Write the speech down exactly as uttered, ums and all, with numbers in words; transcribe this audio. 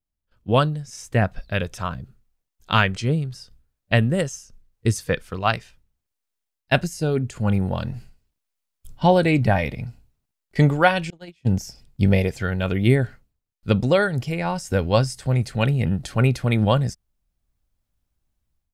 one step at a time. I'm James, and this is Fit for Life. Episode twenty-one, Holiday Dieting. Congratulations, you made it through another year. The blur and chaos that was twenty twenty and twenty twenty-one is